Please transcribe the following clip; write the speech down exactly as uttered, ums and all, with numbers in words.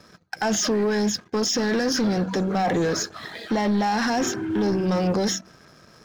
A su vez posee los siguientes barrios: Las Lajas, Los Mangos,